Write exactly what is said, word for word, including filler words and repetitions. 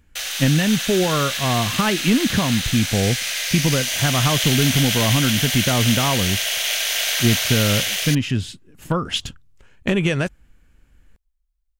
And then for uh, high-income people, people that have a household income over one hundred fifty thousand dollars, it uh, finishes first. And again, that